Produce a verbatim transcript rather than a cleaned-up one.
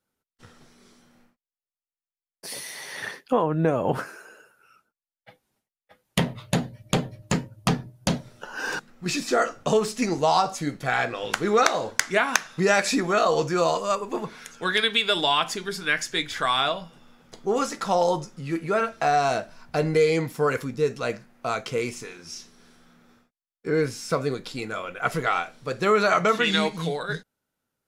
Oh no. We should start hosting LawTube panels. We will. Yeah. We actually will. We'll do all. Uh, We're gonna be the LawTubers the next big trial. What was it called? You you had a, a name for it if we did like uh, cases. It was something with Keno, and I forgot. But there was. I remember Keno you, Court.